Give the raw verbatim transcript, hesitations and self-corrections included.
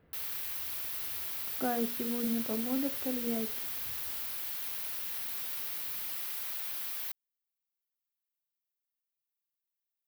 Какая сегодня погода в Тольятти?